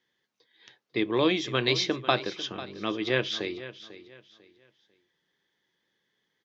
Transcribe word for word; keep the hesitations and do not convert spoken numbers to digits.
DeBlois va néixer en Paterson, Nova Jersey.